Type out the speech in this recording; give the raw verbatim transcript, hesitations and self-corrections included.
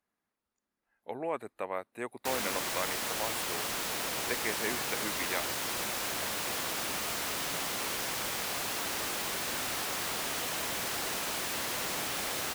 On luotettava, että joku toinen ottaa niistä vastuun, tekee se yhtä hyvin ja